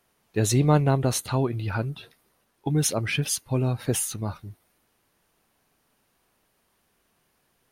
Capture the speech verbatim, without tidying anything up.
Der Seemann nahm das Tau in die Hand, um es am Schiffspoller festzumachen.